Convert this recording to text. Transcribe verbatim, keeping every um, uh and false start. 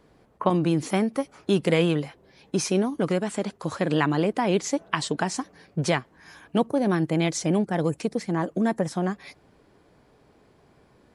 convincentes y creíbles. Y si no, lo que debe hacer es coger la maleta e irse a su casa ya. No puede mantenerse en un cargo institucional una persona